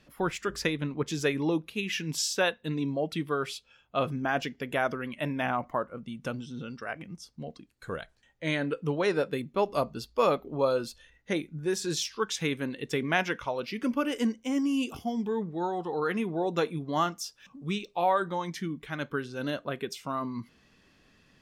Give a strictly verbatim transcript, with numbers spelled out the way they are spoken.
for Strixhaven, which is a location set in the multiverse of Magic the Gathering and now part of the Dungeons and Dragons multi. Correct. And the way that they built up this book was, hey, this is Strixhaven. It's a magic college. You can put it in any homebrew world or any world that you want. We are going to kind of present it like it's from